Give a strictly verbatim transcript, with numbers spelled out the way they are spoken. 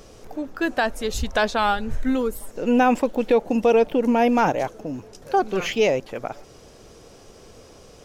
Cu cât ați ieșit așa în plus? N-am făcut eu cumpărături mai mari acum. Totuși da. E ceva.